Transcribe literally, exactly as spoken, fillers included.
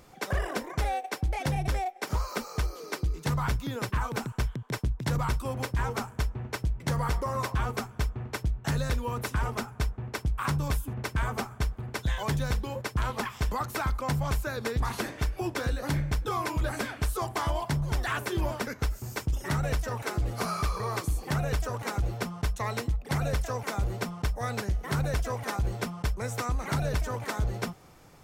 Ìjọba kìnnà àwà, ìjọba kóbó àwà, ìjọba gbọ́ràn àwà, ẹlẹ́nu ọtí àwà, àtòsùn àwà, ọ̀jẹ̀gbó àwà, bọ́ksà kan fọ́sẹ̀ méjì, pàṣẹ mú gbẹ̀lẹ̀, dòrùlẹ̀, sọ́pà wọn, dá sí wọn. Why they choke at me? Ross, why they choke at me? Charlie, why they choke at me? One, why they choke at me? Mister, why they choke at me?